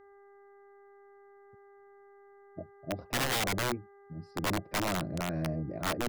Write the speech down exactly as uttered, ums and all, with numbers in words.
اختار عربية، بس ده بتكلم عقلية